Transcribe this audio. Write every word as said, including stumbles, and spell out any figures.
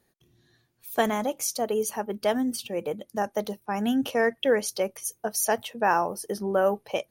Phonetic studies have demonstrated that the defining characteristic of such vowels is low pitch.